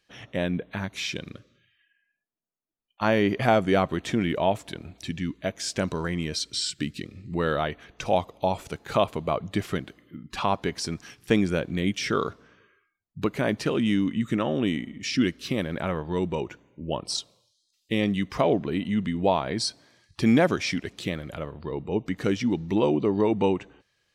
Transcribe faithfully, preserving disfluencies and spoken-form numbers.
and action. I have the opportunity often to do extemporaneous speaking, where I talk off the cuff about different topics and things of that nature. But can I tell you, you can only shoot a cannon out of a rowboat once. And you probably, you'd be wise to never shoot a cannon out of a rowboat, because you will blow the rowboat